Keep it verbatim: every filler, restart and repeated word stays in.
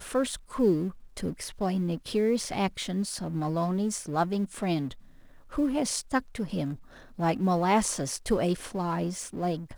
first clue to explain the curious actions of Maloney's loving friend, who has stuck to him like molasses to a fly's leg.